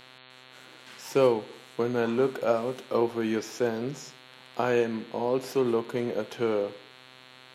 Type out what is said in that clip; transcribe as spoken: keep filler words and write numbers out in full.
So, when I look out over your sands, I am also looking at her.